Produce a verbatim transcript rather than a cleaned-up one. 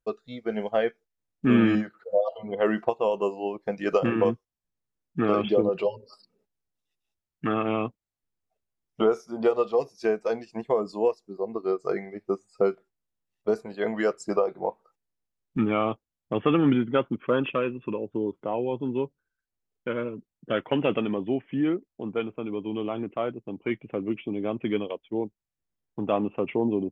übertrieben im Hype. Mhm. Wie, keine Ahnung, Harry Potter oder so, kennt jeder mhm. einfach. Ja, oder Indiana Jones. Ja, ja. Du weißt, Indiana Jones ist ja jetzt eigentlich nicht mal so was Besonderes eigentlich. Das ist halt, ich weiß nicht, irgendwie hat es jeder gemacht. Ja, was halt immer mit diesen ganzen Franchises oder auch so Star Wars und so, äh, da kommt halt dann immer so viel und wenn es dann über so eine lange Zeit ist, dann prägt es halt wirklich so eine ganze Generation. Und dann ist halt schon so, dass